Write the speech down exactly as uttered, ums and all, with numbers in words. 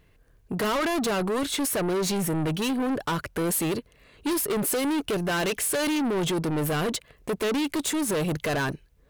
گاؤڈا جاگور چھُ سمٲجی زِنٛدگی ہُنٛد اکھ تٲثیر یُس انسٲنی کِردارٕکۍ سٲری موٗجوٗدٕ مِزاج تہٕ طریقہٕ چھُ ظٲہِر کران۔